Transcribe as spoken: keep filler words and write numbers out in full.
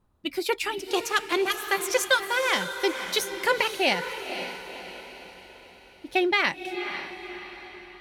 Because you're trying to get up, and that's, that's just not fair. Then just come back here. You came back.